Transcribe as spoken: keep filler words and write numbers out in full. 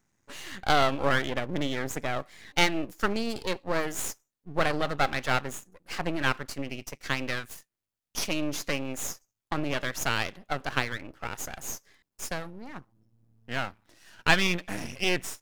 um, or, you know, many years ago. And for me, it was, what I love about my job is having an opportunity to kind of change things on the other side of the hiring process. So, yeah. Yeah. I mean, it's